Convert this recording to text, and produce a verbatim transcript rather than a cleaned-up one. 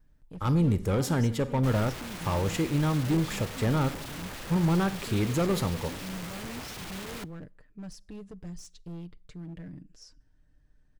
आमी नितळसाणीच्या पंगडाक फावशें इनाम दिवंक शकचे नात म्हूण मनाक खेद जालो सामको. Must be the best aid to endurance.